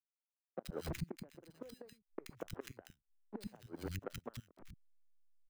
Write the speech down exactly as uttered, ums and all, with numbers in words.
La logística que resuelve está suelta. Déjalo en nuestras manos.